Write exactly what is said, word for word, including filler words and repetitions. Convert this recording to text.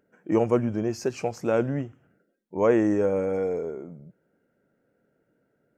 Et on va lui donner cette chance-là à lui. Ouais, et euh,